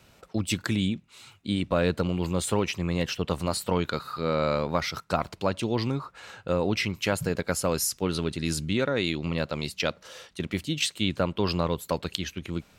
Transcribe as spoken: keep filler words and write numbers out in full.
утекли, и поэтому нужно срочно менять что-то в настройках э, ваших карт платежных. Э, очень часто это касалось пользователей Сбера, и у меня там есть чат терапевтический, и там тоже народ стал такие штуки выкидывать.